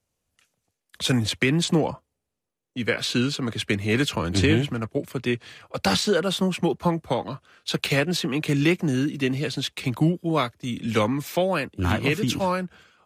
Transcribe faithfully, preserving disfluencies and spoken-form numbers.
sådan en spændesnor i hver side, så man kan spænde hættetrøjen mm-hmm. til, hvis man har brug for det. Og der sidder der sådan nogle små pongponger, så katten simpelthen kan ligge nede i den her sådan kænguru-agtige lomme foran Nej, i hættetrøjen,